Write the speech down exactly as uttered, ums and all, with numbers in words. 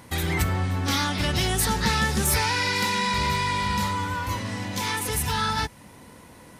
Agradeço ao Pai do Céu.